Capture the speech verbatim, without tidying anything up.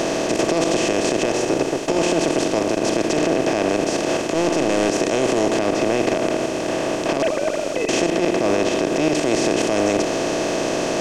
The Gloucestershire suggests that the proportions of respondents with different impairments broadly mirrors the overall county makeup. However, it should be acknowledged that these research findings